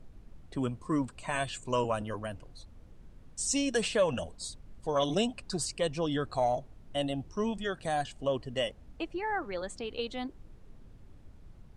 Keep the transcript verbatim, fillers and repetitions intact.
to improve cash flow on your rentals. See the show notes for a link to schedule your call and improve your cash flow today. If you're a real estate agent,